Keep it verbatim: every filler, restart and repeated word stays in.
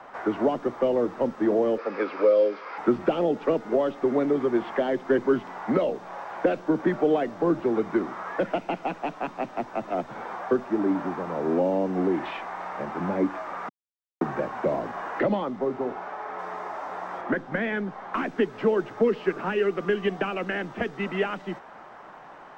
Does Rockefeller pump the oil from his wells? Does Donald Trump wash the windows of his skyscrapers? No. That's for people like Virgil to do. Hercules is on a long leash. And tonight, that dog. Come on, Virgil. McMahon, I think George Bush should hire the million-dollar man, Ted DiBiase.